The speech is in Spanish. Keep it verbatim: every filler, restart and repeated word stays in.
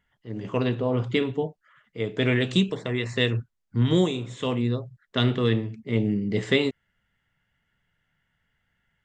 el mejor de todos los tiempos, eh, pero el equipo sabía ser muy sólido, tanto en, en defensa